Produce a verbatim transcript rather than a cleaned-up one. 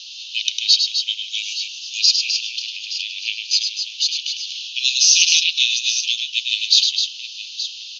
And then the second is the three big names, just sort of names.